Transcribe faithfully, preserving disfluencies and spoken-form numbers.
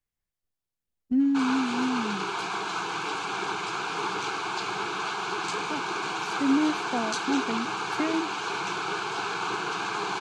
うんうんうん。あ、してました。なんか、いぜん